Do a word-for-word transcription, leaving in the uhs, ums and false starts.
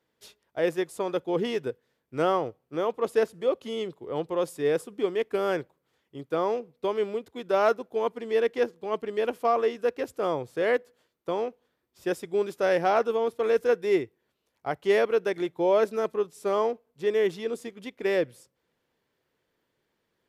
a execução da corrida? Não, não é um processo bioquímico, é um processo biomecânico. Então, tome muito cuidado com a primeira, com a primeira fala aí da questão, certo? Então, se a segunda está errada, vamos para a letra D. A quebra da glicose na produção de energia no ciclo de Krebs.